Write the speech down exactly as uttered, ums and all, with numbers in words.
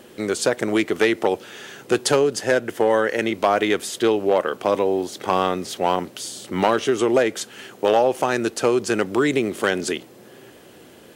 The second week of April, the toads head for any body of still water. Puddles, ponds, swamps, marshes, or lakes will all find the toads in a breeding frenzy.